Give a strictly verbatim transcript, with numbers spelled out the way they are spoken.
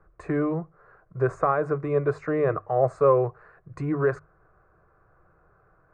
to the size of the industry and also de-risk